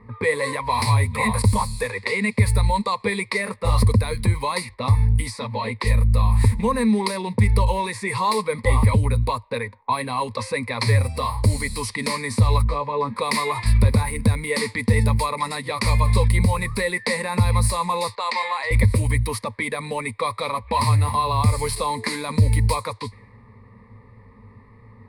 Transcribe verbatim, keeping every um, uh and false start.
pelejä vaan aikaa. Entäs patterit? Ei ne kestä montaa pelikertaa. Tasko täytyy vaihtaa, isä vai kertaa. Monen mun lelun pito olisi halvempaa. Eikä uudet patterit aina auta senkään vertaa. Kuvituskin on niin salakaavallan kamala. Tai vähintään mielipiteitä varmana jakava. Toki moni peli tehdään aivan samalla tavalla. Eikä kuvitusta pidä moni kakara pahana. Ala-arvoista on kyllä muukin pakattu.